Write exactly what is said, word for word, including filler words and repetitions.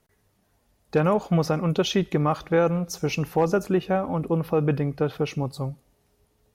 Dennoch muss ein Unterschied gemacht werden zwischen vorsätzlicher und unfallbedingter Verschmutzung.